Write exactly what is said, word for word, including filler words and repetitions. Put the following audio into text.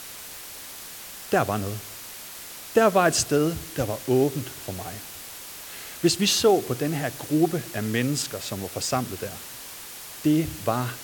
Der var noget. Der var et sted, der var åbent for mig. Hvis vi så på den her gruppe af mennesker, som var forsamlet der, det var